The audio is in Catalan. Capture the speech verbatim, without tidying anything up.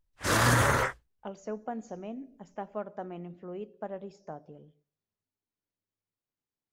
El seu pensament està fortament influït per Aristòtil.